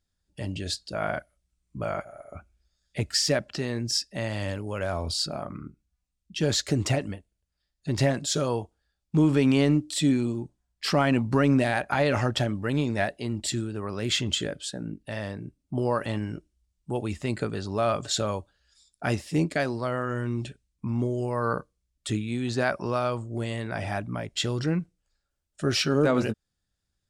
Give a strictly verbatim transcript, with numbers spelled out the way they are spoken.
and just uh, uh, acceptance and what else? Um, just contentment, content. So moving into trying to bring that, I had a hard time bringing that into the relationships and, and more in what we think of as love. So I think I learned more to use that love when I had my children, for sure. That was the